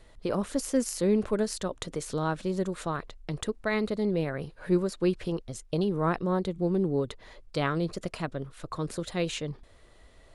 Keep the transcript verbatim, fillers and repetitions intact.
The officers soon put a stop to this lively little fight and took Brandon and Mary, who was weeping as any right-minded woman would, down into the cabin for consultation.